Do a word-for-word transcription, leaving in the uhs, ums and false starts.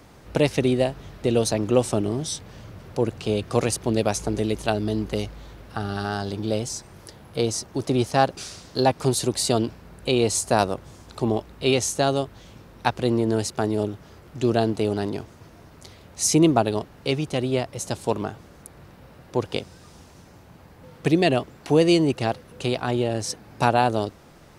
preferida de los anglófonos, porque corresponde bastante literalmente al inglés, es utilizar la construcción he estado, como he estado aprendiendo español durante un año. Sin embargo, evitaría esta forma. ¿Por qué? Primero, puede indicar que hayas parado